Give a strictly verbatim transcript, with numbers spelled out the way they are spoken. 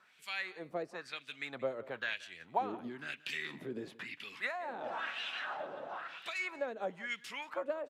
If I if I said something mean about a Kardashian, why? You're, you're not paying for this, people. Yeah. But even then, are you pro-Kardashian?